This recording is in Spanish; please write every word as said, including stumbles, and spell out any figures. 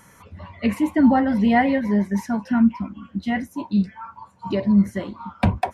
Existen vuelos diarios desde Southampton, Jersey y Guernsey.